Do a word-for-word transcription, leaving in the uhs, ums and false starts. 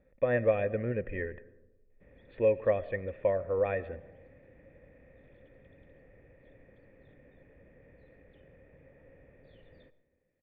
By and by the moon appeared, slow crossing the far horizon.